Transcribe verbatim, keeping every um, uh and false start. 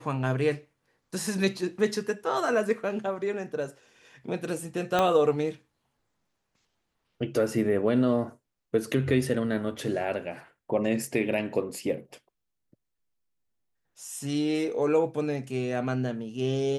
Juan Gabriel. Entonces me, chu- me chuté todas las de Juan Gabriel mientras, mientras intentaba dormir. Y tú así de, bueno, pues creo que hoy será una noche larga con este gran concierto. Sí, o luego ponen que Amanda Miguel.